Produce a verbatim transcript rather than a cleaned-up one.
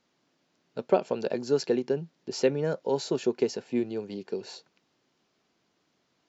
apart from the exoskeleton the seminar also showcased A few new vehicles